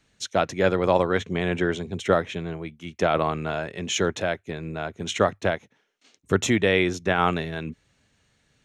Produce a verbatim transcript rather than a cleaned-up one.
got together with all the risk managers in construction, and we geeked out on uh, InsurTech and uh, ConstructTech for two days down in